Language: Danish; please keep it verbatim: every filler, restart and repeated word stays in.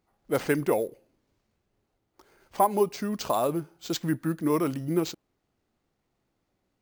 hver femte år. Frem mod tyve tredive, så skal vi bygge noget, der ligner